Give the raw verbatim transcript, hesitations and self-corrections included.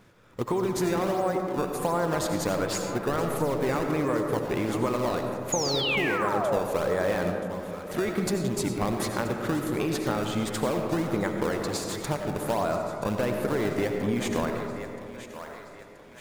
According to the Isle of Wight Fire and Rescue Service, the ground floor of the Albany Road property was well alight, following a call around twelve thirty a m. Three contingency pumps and a crew from East Clouds used twelve breathing apparatus to tackle the fire on day three of the F B U strike.